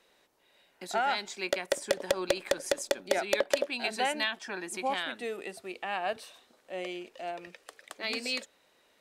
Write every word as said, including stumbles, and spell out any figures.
It ah. eventually gets through the whole ecosystem. Yeah. So you're keeping it as natural as you what can. What we do is we add a... Um, now you need...